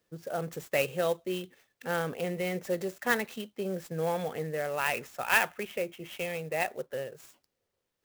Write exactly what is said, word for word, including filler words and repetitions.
um, to stay healthy, um, and then to just kind of keep things normal in their life. So I appreciate you sharing that with us.